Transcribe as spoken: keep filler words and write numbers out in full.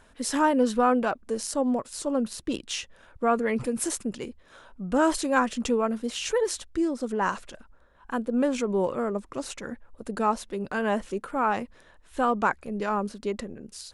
His Highness wound up this somewhat solemn speech rather inconsistently, bursting out into one of his shrillest peals of laughter, and the miserable Earl of Gloucester, with a gasping, unearthly cry, fell back in the arms of the attendants.